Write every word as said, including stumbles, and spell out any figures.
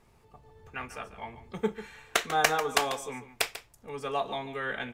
I pronounced that wrong. Man, that was awesome. It was a lot longer and